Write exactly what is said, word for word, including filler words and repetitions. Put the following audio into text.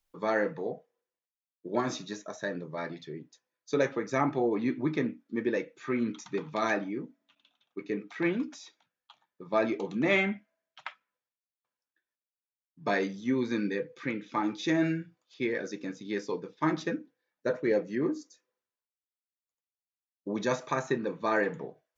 variable once you just assign the value to it. So like for example, you we can maybe like print the value. We can print the value of name by using the print function here, as you can see here. So the function that we have used, we just pass in the variable